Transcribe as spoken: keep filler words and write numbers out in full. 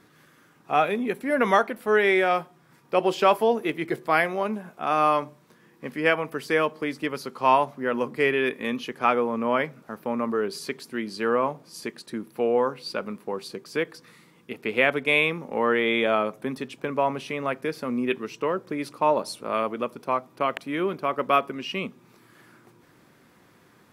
Uh, and if you're in the market for a uh, double shuffle, if you could find one, um, if you have one for sale, please give us a call. We are located in Chicago, Illinois. Our phone number is six three zero, six two four, seven four six six. If you have a game or a uh, vintage pinball machine like this and need it restored, please call us. Uh, we'd love to talk, talk to you and talk about the machine.